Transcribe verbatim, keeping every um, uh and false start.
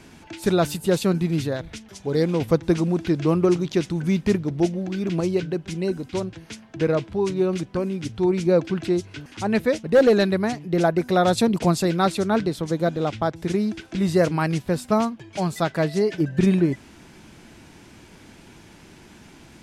sur la situation du Niger. Boreno fatagumute dondol gichetu vitir gbogu wir mayedde pine gton drapeau yang toni gitoriga kulche. En effet, dès le lendemain de la déclaration du Conseil national de sauvegarde de la patrie, plusieurs manifestants ont saccagé et brûlé